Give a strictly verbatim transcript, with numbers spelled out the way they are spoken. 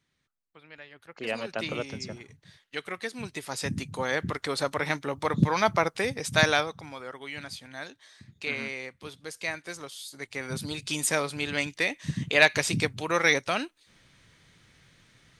Pues mira, yo creo que que es llame tanto la atención. multi, yo creo que es multifacético, ¿eh? Porque, o sea, por ejemplo, por, por una parte está el lado como de orgullo nacional, Ujú. que pues ves que antes los de que dos mil quince a dos mil veinte era casi que puro reggaetón.